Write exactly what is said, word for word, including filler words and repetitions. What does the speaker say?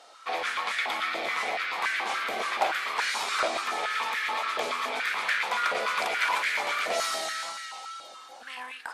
Merry